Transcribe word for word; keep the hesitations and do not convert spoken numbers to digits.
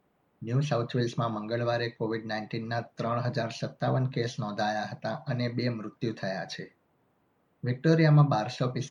New south વેલ્સમાં મંગળવારે Covid નાઇન્ટીનના ત્રણ હજાર સત્તાવન કેસ નોંધાયા હતા અને બે મૃત્યુ થયા છે. વિક્ટોરિયામાં બારસો